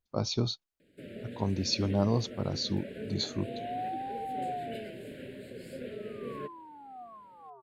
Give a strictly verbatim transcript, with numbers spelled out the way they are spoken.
espacios acondicionados para su disfrute.